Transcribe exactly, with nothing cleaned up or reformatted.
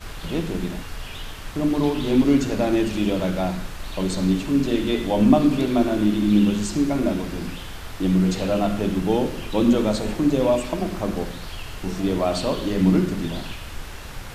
그게 돌이라. 그러므로 예물을 제단에 드리려다가 거기서 네 형제에게 원망 줄 만한 일이 있는 것이 생각나거든 예물을 제단 앞에 두고 먼저 가서 형제와 화목하고 그 후에 와서 예물을 드리라.